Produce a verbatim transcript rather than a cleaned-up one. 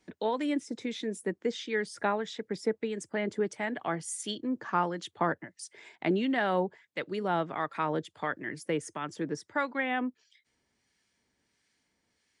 All the institutions that this year's scholarship recipients plan to attend are Seton College partners. And you know that we love our college partners. They sponsor this program.